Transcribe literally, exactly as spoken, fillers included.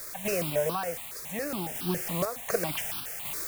in your life do with love connection.